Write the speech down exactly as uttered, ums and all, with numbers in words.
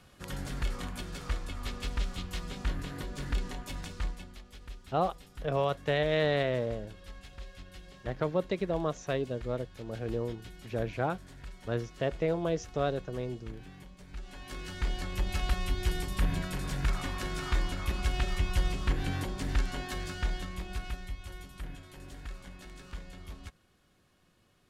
Ó, eu vou até. É que eu vou ter que dar uma saída agora, que tem uma reunião já já. Mas até tem uma história também do.